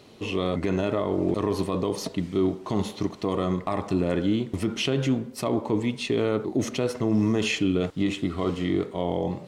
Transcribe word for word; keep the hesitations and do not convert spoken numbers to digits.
że generał Rozwadowski był konstruktorem artylerii. Wyprzedził całkowicie ówczesną myśl, jeśli chodzi o